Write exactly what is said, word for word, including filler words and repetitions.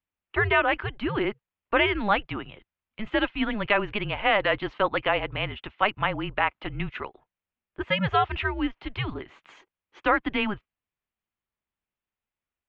Turned out I could do it, but I didn't like doing it. Instead of feeling like I was getting ahead, I just felt like I had managed to fight my way back to neutral. The same is often true with to-do lists. Start the day with